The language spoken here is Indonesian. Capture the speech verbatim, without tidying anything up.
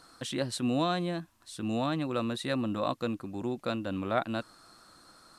Syiah semuanya, semuanya ulama Syiah mendoakan keburukan dan melaknat